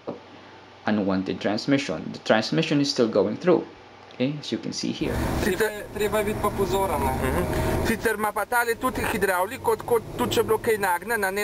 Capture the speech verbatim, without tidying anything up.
unwanted transmission. The transmission is still going through. Okay, as you can see here. Treba biti pa pozoren. Sicer ima pa tale tudi hidravlik, kot tudi če bilo kaj nagnjeno.